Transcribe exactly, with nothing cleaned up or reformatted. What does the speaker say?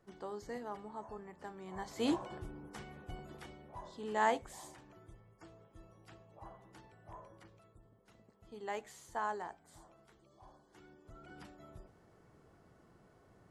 Entonces vamos a poner también así. He likes. He likes salads.